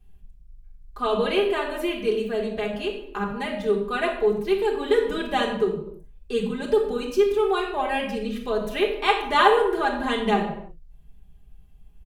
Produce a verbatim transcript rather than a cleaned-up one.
খবরের কাগজের ডেলিভারি প্যাকে আপনার যোগ করা পত্রিকাগুলো দুর্দান্ত! এগুলো তো বৈচিত্র্যময় পড়ার জিনিসপত্রের এক দারুণ ধনভাণ্ডার।